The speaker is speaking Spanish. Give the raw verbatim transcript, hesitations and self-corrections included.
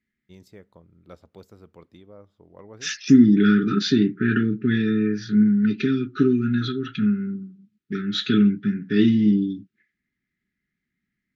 con las apuestas deportivas o algo así? Sí, la verdad sí, pero pues me quedo crudo en eso porque digamos que lo intenté y